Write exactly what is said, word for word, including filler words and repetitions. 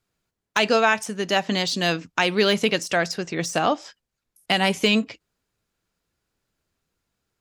I go back to the definition of, I really think it starts with yourself. And I think